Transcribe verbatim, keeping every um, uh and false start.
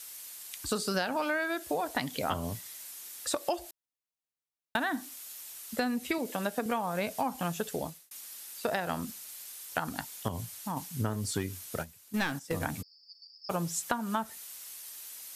Så, så där håller det väl på, tänker jag. Ja. Så åtta, den fjortonde februari arton tjugotvå så är de framme. Ja. Ja. Nancy Frank. Nancy Frank. Ja. Har de stannat